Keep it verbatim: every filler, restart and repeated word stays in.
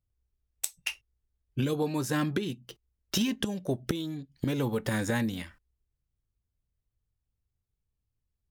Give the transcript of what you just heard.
Lobo Mozambik tye tung kupiny me lobo Tanzania.